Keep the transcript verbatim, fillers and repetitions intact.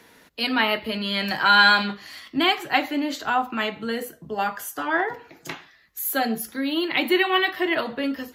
in my opinion. Um, next, I finished off my Bliss Block Star sunscreen. I didn't want to cut it open because